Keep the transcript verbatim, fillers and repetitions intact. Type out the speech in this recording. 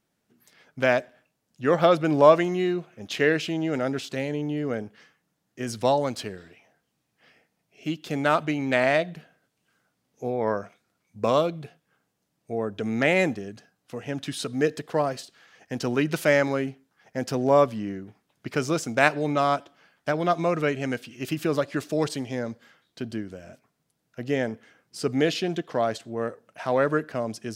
That your husband loving you and cherishing you and understanding you and is voluntary. He cannot be nagged or bugged or demanded for him to submit to Christ and to lead the family and to love you. Because listen, that will not, that will not motivate him if, if he feels like you're forcing him to do that. Again, submission to Christ, where, however it comes, is